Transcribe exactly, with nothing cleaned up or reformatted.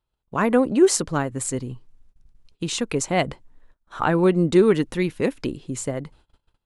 Why don't you supply the city?" He shook his head. "I wouldn't do it at three fifty," he said.